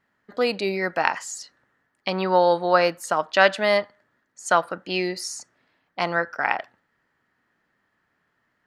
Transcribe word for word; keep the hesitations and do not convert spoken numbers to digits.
Simply do your best, and you will avoid self-judgment, self-abuse, and regret.